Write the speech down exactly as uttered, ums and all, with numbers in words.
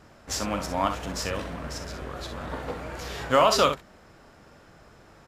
Someone's launched and sailed one, it says it works well. There are also